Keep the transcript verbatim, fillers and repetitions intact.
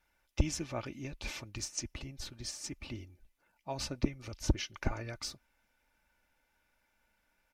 Diese variiert von Disziplin zu Disziplin, außerdem wird zwischen Kajaks